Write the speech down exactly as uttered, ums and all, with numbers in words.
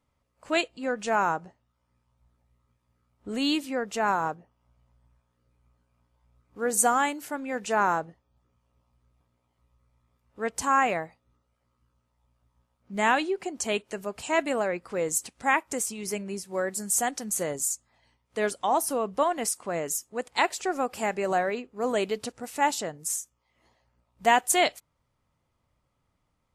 Quit your job. Leave your job. Resign from your job. Retire. Now you can take the vocabulary quiz to practice using these words and sentences. There's also a bonus quiz with extra vocabulary related to professions. That's it.